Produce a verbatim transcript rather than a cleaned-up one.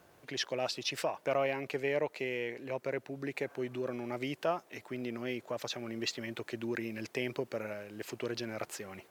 cicli scolastici fa, però è anche vero che le opere pubbliche poi durano una vita e quindi noi qua facciamo un investimento che duri nel tempo per le future generazioni.